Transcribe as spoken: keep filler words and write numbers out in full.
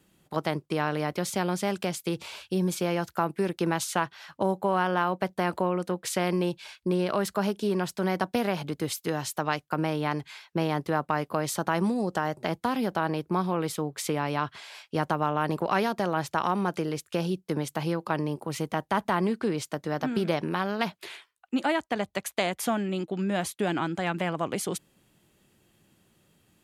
potentiaalia. Että jos siellä on selkeästi ihmisiä, jotka on pyrkimässä O K L-opettajan koulutukseen, niin, niin olisiko he kiinnostuneita perehdytystyöstä vaikka meidän, meidän työpaikoissa tai muuta, että, että tarjotaan niitä mahdollisuuksia ja, ja tavallaan niin kuin ajatellaan sitä ammatillista kehittymistä hiukan niin kuin sitä tätä nykyistä työtä hmm. pidemmälle. Niin ajatteletteko te, että se on niin kuin myös työnantajan velvollisuus?